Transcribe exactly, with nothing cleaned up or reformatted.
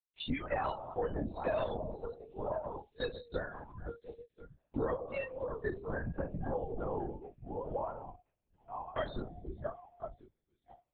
shoot out for themselves the stern, broken this control. One.